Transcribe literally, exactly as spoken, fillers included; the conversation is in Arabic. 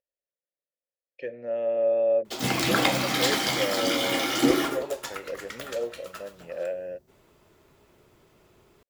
كان بصراحة أنا شايف اختيار شغلك هيبقى جميل أوي في ألمانيا.